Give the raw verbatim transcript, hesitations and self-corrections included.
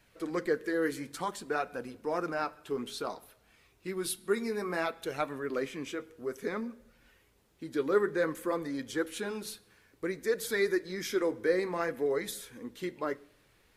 To look at there is he talks about that he brought them out to himself. He was bringing them out to have a relationship with him. He delivered them from the Egyptians, but he did say that you should obey my voice and keep my